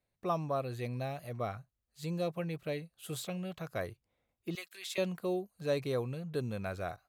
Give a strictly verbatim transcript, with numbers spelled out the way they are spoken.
Plumber जेंना एबा जिंगाफोरनिफ्राय सुस्रांनो थाखाय इलेक्ट्रिशियानखौ जायगायावनो दोन्नो नाजा।